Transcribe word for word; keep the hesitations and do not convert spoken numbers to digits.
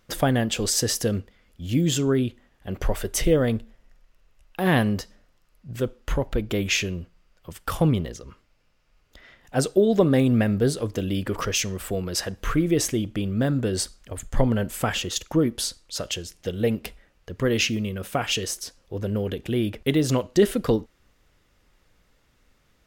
financial system, usury and profiteering, and the propagation of communism. As all the main members of the League of Christian Reformers had previously been members of prominent fascist groups, such as the Link, the British Union of Fascists, or the Nordic League, it is not difficult